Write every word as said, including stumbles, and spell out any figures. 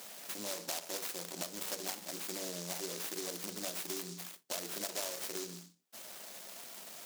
ألفين وأربعتاشر وبعدين خريج ألفين وواحد وعشرين وألفين واتنين وعشرين وألفين وأربعة وعشرين.